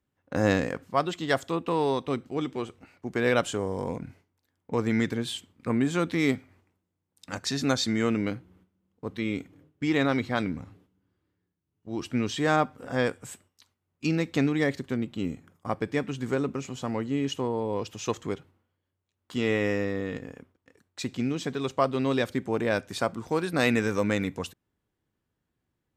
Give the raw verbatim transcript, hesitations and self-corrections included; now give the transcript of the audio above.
Ε, πάντως και γι' αυτό το, το υπόλοιπο που περιέγραψε ο, ο Δημήτρης, νομίζω ότι αξίζει να σημειώνουμε ότι πήρε ένα μηχάνημα που στην ουσία ε, είναι καινούρια αρχιτεκτονική. Απαιτεί από τους developers προσαρμογή στο, στο software. Και ξεκινούσε τέλος πάντων όλη αυτή η πορεία της Apple χωρίς να είναι δεδομένη υποστήριξη.